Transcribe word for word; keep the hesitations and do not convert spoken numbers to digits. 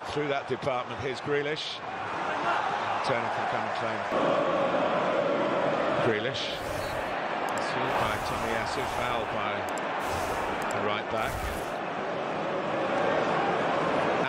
Through that department, here's Grealish. Turner can come and claim. Grealish. Through by Tomiyasu, fouled by the right back.